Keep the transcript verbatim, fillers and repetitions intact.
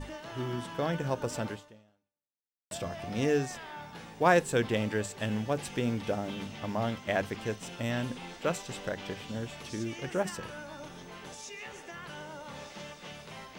who's going to help us understand what stalking is, why it's so dangerous, and what's being done among advocates and justice practitioners to address it.